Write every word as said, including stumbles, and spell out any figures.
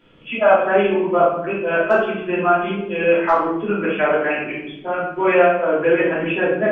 چین ئاسایی خەڵکی سلێمانی حاضرترن لە شارەکانی کوردستان بۆیە دەوێت هەمیشە